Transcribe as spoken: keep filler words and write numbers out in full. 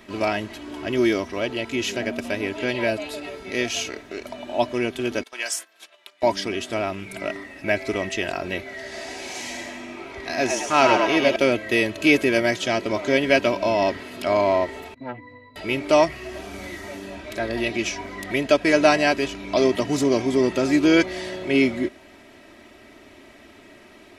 Ványt a New Yorkról, egy ilyen kis fekete-fehér könyvet, és akkor jött ötlet, hogy ezt paksol is talán meg tudom csinálni. Ez három éve történt, két éve megcsináltam a könyvet, a, a, a minta, tehát egy ilyen kis mintapéldányát, és azóta húzódott, húzódott az idő, míg